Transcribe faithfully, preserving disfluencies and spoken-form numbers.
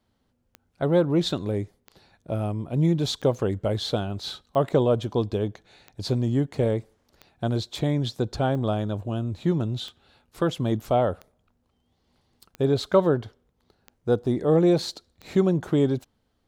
I read recently um, a new discovery by science, archaeological dig. It's in the U K and has changed the timeline of when humans first made fire. They discovered that the earliest human-created